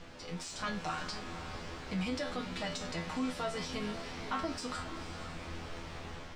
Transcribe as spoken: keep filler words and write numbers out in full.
ins Strandbad. Im Hintergrund plätschert der Pool vor sich hin, ab und zu